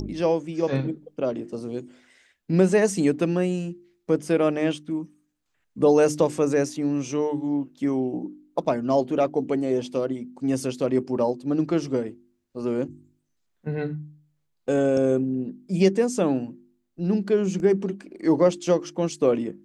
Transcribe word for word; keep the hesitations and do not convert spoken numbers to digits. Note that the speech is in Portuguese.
e já ouvi a opinião contrária, estás a ver? Mas é assim, eu também, para te ser honesto, The Last of Us é assim um jogo que eu, opa, eu na altura acompanhei a história e conheço a história por alto, mas nunca joguei, estás a ver? Uhum. Um, e atenção, nunca joguei porque eu gosto de jogos com história.